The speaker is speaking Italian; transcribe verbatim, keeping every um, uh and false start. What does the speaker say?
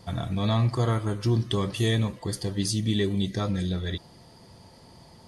umana non ha ancora raggiunto appieno questa visibile unità nella verità.